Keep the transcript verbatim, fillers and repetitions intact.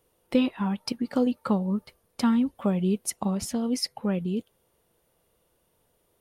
They are typically called time credits or service credit.